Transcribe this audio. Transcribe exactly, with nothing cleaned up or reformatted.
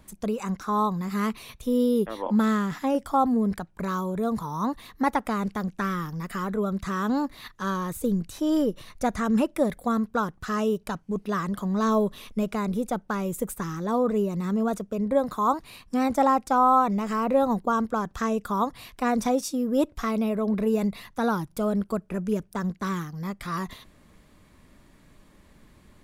สตรีอ่างทองนะคะที่มาให้ข้อมูลกับเราเรื่องของมาตรการต่างๆนะคะรวมทั้งสิ่งที่จะทำให้เกิดความปลอดภัยกับบุตรหลานของเราในการที่จะไปศึกษาเล่าเรียนนะไม่ว่าจะเป็นเรื่องของงานจราจรนะคะเรื่องของความปลอดภัยของการใช้ชีวิตภายในโรงเรียนตลอดจนกฎระเบียบต่างๆนะคะ